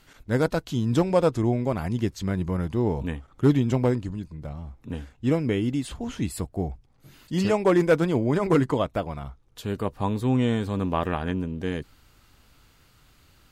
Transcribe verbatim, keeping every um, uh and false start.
내가 딱히 인정받아 들어온 건 아니겠지만 이번에도 네. 그래도 인정받은 기분이 든다. 네. 이런 메일이 소수 있었고 일 년 제... 걸린다더니 오 년 걸릴 것 같다거나. 제가 방송에서는 말을 안 했는데